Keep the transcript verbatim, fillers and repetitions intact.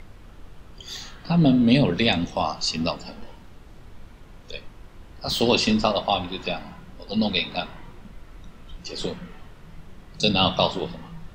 他们没有量化心脏参谋，对，他所有心脏的画面就这样，我都弄给你看，结束。这哪有告诉我什么？